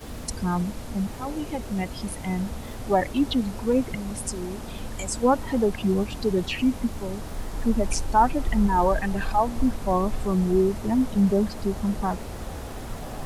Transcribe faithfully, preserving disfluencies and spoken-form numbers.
um, and how he had met his end were each a great mystery, as what had occurred to the three people who had started an hour and a half before from William in those two compartments.